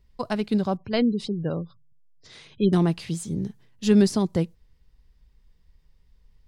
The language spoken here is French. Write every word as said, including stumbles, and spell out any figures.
avec une robe pleine de fils d'or. Et dans ma cuisine, je me sentais